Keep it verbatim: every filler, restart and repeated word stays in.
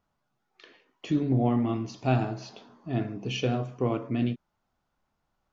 Two more months passed, and the shelf brought many